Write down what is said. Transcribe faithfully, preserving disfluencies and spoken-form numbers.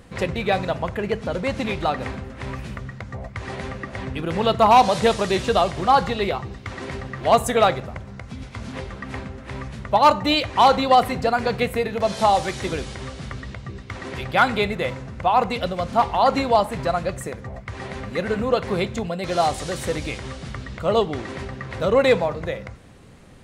ಚಡ್ಡಿ ಗ್ಯಾಂಗ್ನ ಮಕ್ಕಳಿಗೆ ತರಬೇತಿ ನೀಡಲಾಗುತ್ತೆ. ಇವರು ಮೂಲತಃ ಮಧ್ಯಪ್ರದೇಶದ ಗುಣಾ ಜಿಲ್ಲೆಯ ವಾಸಿಗಳಾಗಿದ್ದಾರೆ. ಪಾರ್ದಿ ಆದಿವಾಸಿ ಜನಾಂಗಕ್ಕೆ ಸೇರಿರುವಂತಹ ವ್ಯಕ್ತಿಗಳು. ಈ ಗ್ಯಾಂಗ್ ಏನಿದೆ ಪಾರ್ದಿ ಅನ್ನುವಂತಹ ಆದಿವಾಸಿ ಜನಾಂಗಕ್ಕೆ ಸೇರಿದೆ. ಎರಡು ನೂರಕ್ಕೂ ಹೆಚ್ಚು ಮನೆಗಳ ಸದಸ್ಯರಿಗೆ ಕಳವು ದರೋಡೆ ಮಾಡುವುದೇ